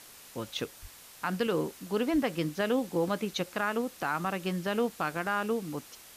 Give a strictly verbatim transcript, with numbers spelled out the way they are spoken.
వచ్చు. అందులో గురువింద గింజలు, గోమతి చక్రాలు, తామర గింజలు, పగడాలు, ముత్య